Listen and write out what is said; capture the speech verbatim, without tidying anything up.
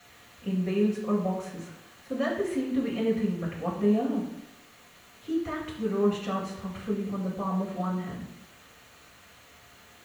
in bales or boxes, so that they seemed to be anything but what they are. He tapped the road charts thoughtfully on the palm of one hand.